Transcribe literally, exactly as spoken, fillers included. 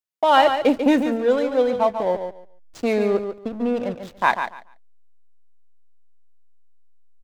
but it is really, really helpful to keep me in check.